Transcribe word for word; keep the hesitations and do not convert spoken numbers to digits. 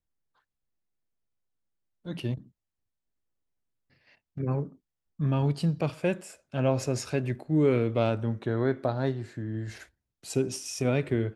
Ok. Ma, ma routine parfaite, alors ça serait du coup, euh, bah donc euh, ouais pareil, je, je- c'est c'est vrai que